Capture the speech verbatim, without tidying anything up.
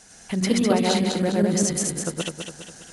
Continuation of reminiscences of